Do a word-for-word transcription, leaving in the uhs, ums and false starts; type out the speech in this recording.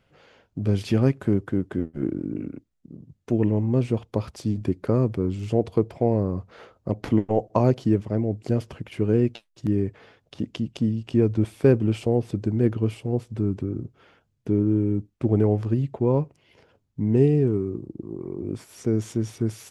Ben, je dirais que, que, que, euh, pour la majeure partie des cas, ben, j'entreprends un, un plan A qui est vraiment bien structuré, qui est, qui, qui, qui, qui a de faibles chances, de maigres chances de, de, de tourner en vrille, quoi. Mais euh, c'est c'est- c'est-